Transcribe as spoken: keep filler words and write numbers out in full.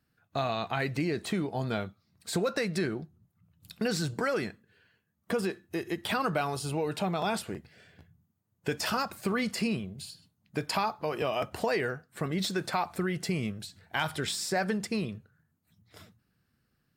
uh, idea too on the, so what they do, and this is brilliant because it, it, it counterbalances what we were talking about last week. The top three teams, the top, oh, you know, a player from each of the top three teams after seventeen